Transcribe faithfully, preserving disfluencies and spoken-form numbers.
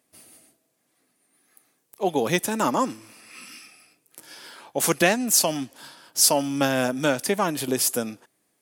Och gå och hitta en annan. Och för den som, som möter evangelisten